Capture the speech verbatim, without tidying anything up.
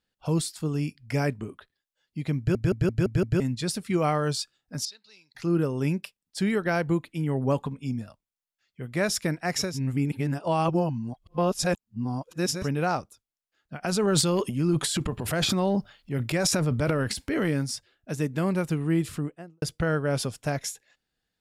Hostfully Guidebook. You can build, build, build, build, build, build in just a few hours and simply include a link to your guidebook in your welcome email. Your guests can access this printed out. Now, as a result, you look super professional. Your guests have a better experience as they don't have to read through endless paragraphs of text